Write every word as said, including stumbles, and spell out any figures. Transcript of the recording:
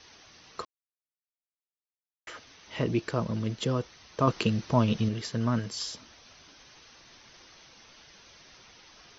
had become a major talking point in recent months.